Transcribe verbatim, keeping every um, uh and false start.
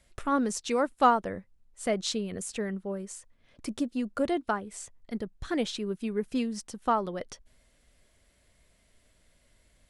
promised your father," said she in a stern voice, "to give you good advice and to punish you if you refused to follow it."